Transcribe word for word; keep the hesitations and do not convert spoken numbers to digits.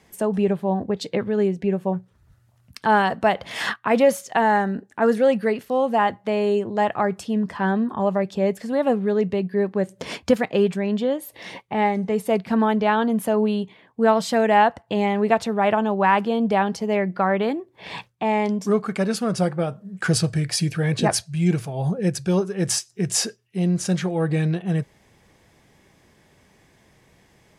so beautiful, which it really is beautiful. Uh, but I just, um, I was really grateful that they let our team come, all of our kids, because we have a really big group with different age ranges, and they said, come on down. And so we, we all showed up, and we got to ride on a wagon down to their garden. And real quick, I just want to talk about Crystal Peaks Youth Ranch. Yep. It's beautiful. It's built, it's, it's in Central Oregon, and it,